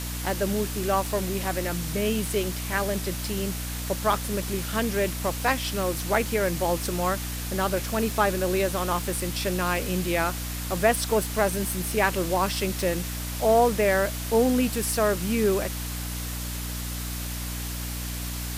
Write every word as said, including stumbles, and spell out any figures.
At the Murthy Law Firm, we have an amazing, talented team of approximately one hundred professionals right here in Baltimore, another twenty-five in the liaison office in Chennai, India, a West Coast presence in Seattle, Washington, all there only to serve you at